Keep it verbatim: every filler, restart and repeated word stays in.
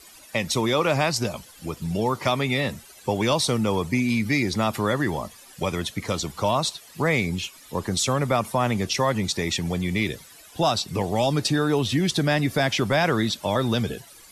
And Toyota has them, with more coming in. But we also know a B E V is not for everyone, whether it's because of cost, range, or concern about finding a charging station when you need it. Plus, the raw materials used to manufacture batteries are limited.